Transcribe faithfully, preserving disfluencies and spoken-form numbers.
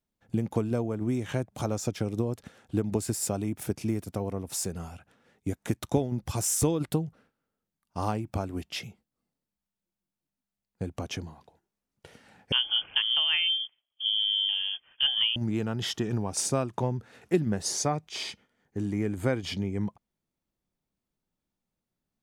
لنكون الأول ويحد بحالا ساچردوت لنبوس الصليب في تلاتة تورا في السنار يك تكون بحصولتو هاي بالويتشي الباتشي معكم جينا نشتاق نوصلكم المساج اللي الفرجني